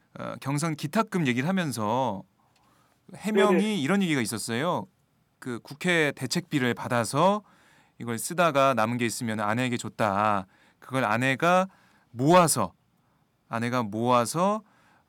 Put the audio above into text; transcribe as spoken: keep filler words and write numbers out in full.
어, 경선 기탁금 얘기를 하면서 해명이 네네. 이런 얘기가 있었어요. 그 국회 대책비를 받아서 이걸 쓰다가 남은 게 있으면 아내에게 줬다. 그걸 아내가 모아서 아내가 모아서